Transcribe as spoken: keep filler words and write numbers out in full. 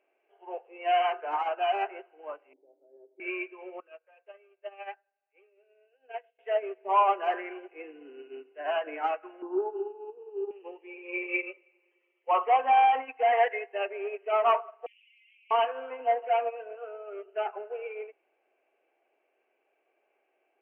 رؤياك على إخوتك فيكيدون كيدا إن الشيطان للإنسان عدو مبين وكذلك يجتبيك ربك ويعلمك من تأويل